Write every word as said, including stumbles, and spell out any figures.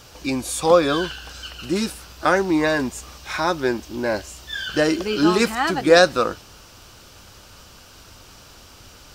in soil, these army ants haven't nests. They, they live together.